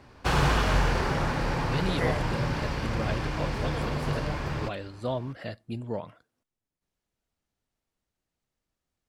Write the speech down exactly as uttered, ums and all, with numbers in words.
Many of them had been right about one concept, while some had been wrong.